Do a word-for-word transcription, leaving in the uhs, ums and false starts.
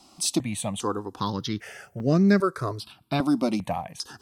to be some sort of apology. One never comes. Everybody dies.